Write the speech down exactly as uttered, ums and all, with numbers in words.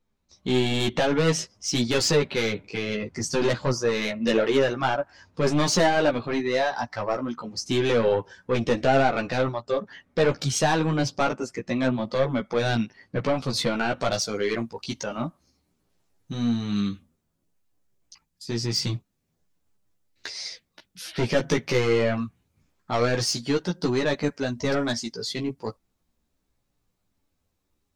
Y tal vez si yo sé que, que, que estoy lejos de, de la orilla del mar, pues no sea la mejor idea acabarme el combustible o, o intentar arrancar el motor, pero quizá algunas partes que tenga el motor me puedan, me puedan funcionar para sobrevivir un poquito, ¿no? Mm, sí, sí, sí. Fíjate que, a ver, si yo te tuviera que plantear una situación hipotética,